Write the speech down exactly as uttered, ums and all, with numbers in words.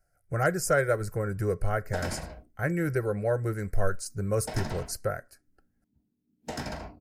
When I decided I was going to do a podcast, I knew there were more moving parts than most people expect.